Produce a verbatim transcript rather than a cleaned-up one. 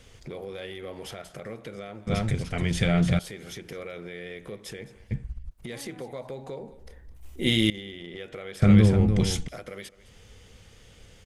Luego de ahí vamos hasta Rotterdam, que también serán seis o siete horas de coche. Y así poco a poco y atravesando, atravesando pues atravesando